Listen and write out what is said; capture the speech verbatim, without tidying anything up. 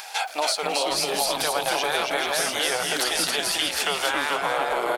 non seulement le système énergétique, mais aussi l'électricité, le vert.